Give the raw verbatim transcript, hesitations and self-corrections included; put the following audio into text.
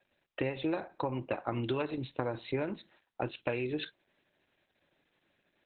Tesla compta amb dues instal·lacions als països